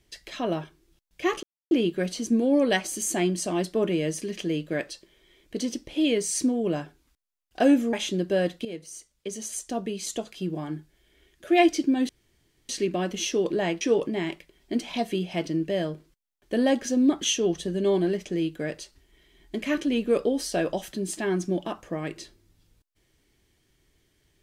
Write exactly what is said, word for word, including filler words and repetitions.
colour. Cattle egret is more or less the same size body as little egret, but it appears smaller. Overall impression the bird gives is a stubby, stocky one, created mostly by the short leg, short neck and heavy head and bill. The legs are much shorter than on a little egret, and cattle egret also often stands more upright.